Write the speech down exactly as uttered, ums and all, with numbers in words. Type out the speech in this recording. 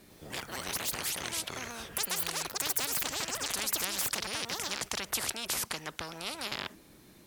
То есть даже скорее электротехническое наполнение